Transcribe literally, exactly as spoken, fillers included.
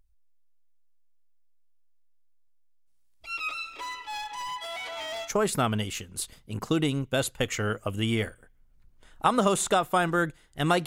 Choice nominations, including Best Picture of the Year. I'm the host, Scott Feinberg, and my